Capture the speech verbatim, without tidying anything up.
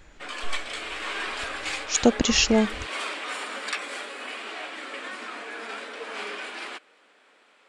Что пришло?